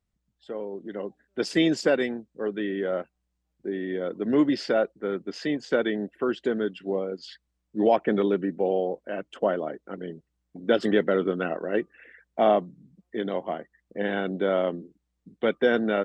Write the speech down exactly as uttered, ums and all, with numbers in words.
So, you know, the scene setting or the uh, the uh, the movie set, the the scene setting first image was you walk into Libby Bowl at twilight. I mean, it doesn't get better than that, right? Uh, in Ojai. And um, but then uh,